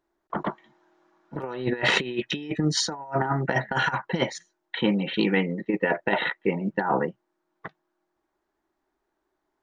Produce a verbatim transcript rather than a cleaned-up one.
Roeddech chi i gyd yn sôn am bethau hapus cyn i chi fynd gyda'r bechgyn i dalu.